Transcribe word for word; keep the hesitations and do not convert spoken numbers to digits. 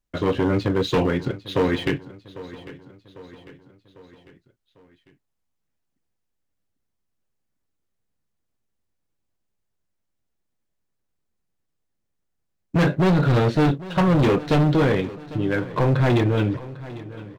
说学生签被收回整收回去。那那个可能是他们有针对你的公开言论